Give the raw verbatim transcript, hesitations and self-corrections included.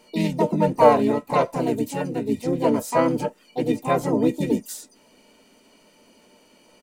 Il documentario tratta le vicende di Julian Assange ed il caso Wikileaks.